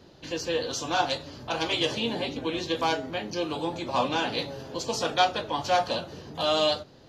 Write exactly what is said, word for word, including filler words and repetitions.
से सुना है और हमें यकीन है कि पुलिस डिपार्टमेंट जो लोगों की भावना है उसको सरकार तक पहुंचाकर